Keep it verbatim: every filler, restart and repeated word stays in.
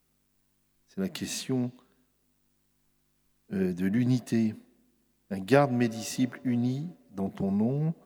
C'est la question de l'unité. Garde mes disciples unis dans ton nom,